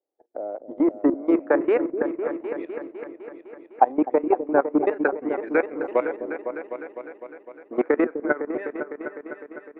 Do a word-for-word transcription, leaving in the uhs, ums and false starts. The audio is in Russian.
Если некорректно, а некорректный аргумент, это не обязательно некорректный аргумент.